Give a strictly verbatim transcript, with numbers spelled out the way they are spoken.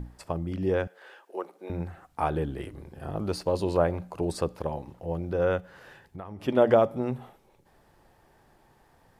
Familie unten alle leben. Ja, das war so sein großer Traum. Und äh, nach dem Kindergarten